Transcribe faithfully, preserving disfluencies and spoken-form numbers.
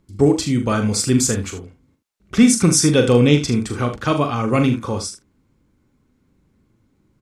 brought to you by Muslim Central. Please consider donating to help cover our running costs.